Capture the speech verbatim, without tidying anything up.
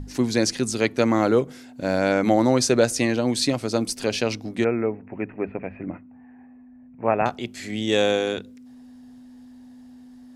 Vous pouvez vous inscrire directement là. Euh, mon nom est Sébastien Jean aussi. En faisant une petite recherche Google, là, vous pourrez trouver ça facilement. Voilà. Et puis... Euh...